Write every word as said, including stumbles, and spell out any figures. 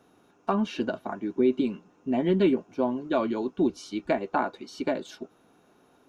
当时的法律规定，男人的泳装要由肚脐盖大腿膝盖处。